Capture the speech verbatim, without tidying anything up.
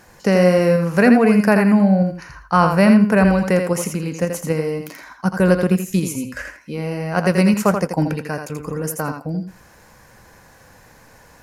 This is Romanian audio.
vremuri în care nu avem prea multe posibilități de a călători fizic. E, a devenit foarte complicat lucrul ăsta acum.